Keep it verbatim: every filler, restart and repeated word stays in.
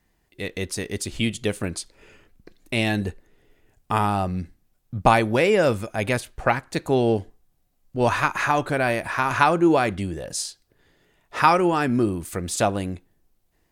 It, it's a, it's a huge difference. And um, by way of, I guess, practical, well, how, how could I, how, how do I do this? How do I move from selling